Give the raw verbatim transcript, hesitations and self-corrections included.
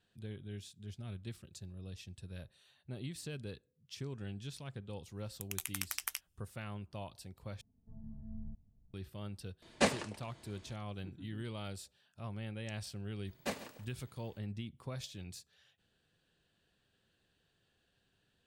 There, there's there's not a difference in relation to that. Now, you've said that children, just like adults, wrestle with these profound thoughts and questions. Really fun to sit and talk to a child, and you realize, oh man, they ask some really difficult and deep questions.